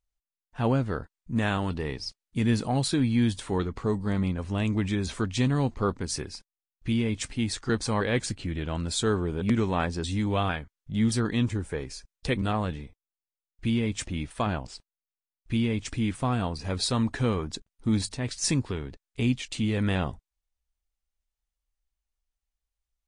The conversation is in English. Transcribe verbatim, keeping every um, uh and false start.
However, nowadays, it is also used for the programming of languages for general purposes. P H P scripts are executed on the server that utilizes U I, user interface, technology. P H P files. P H P files have some codes, whose texts include H T M L,